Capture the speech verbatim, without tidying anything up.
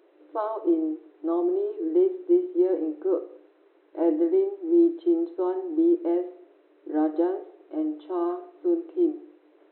Found in nominee list this year include Adelene Wee Chin Suan, B S Rajhans, and Chua Soo Khim.